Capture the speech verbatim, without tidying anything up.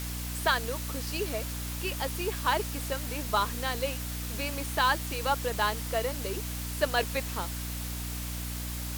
ਸਾਨੂੰ ਖੁਸ਼ੀ ਹੈ ਕੀ ਅਸੀਂ ਹਰ ਕਿਸਮ ਦੇ ਵਾਹਨਾਂ ਲਈ ਬੇਮਿਸਾਲ ਸੇਵਾ ਪ੍ਰਦਾਨ ਕਰਨ ਲਈ ਸਮਰਪਿਤ ਹਾਂ।